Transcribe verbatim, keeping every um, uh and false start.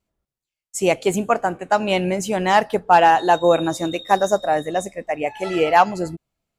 Sí, aquí es importante también mencionar que para la gobernación de Caldas, a través de la secretaría que lideramos, es